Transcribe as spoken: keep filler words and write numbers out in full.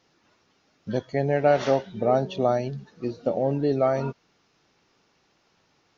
The Canada Dock Branch Line is the only line